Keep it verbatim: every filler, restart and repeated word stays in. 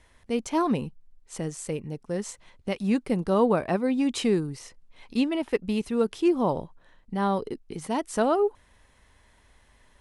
"They tell me," says Saint Nicholas, "that you can go wherever you choose, even if it be through a keyhole. Now, is that so?"